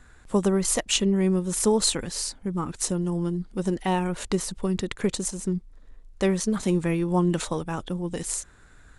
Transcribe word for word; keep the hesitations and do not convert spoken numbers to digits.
"For the reception-room of a sorceress," remarked Sir Norman, with an air of disappointed criticism. "There is nothing very wonderful about all this."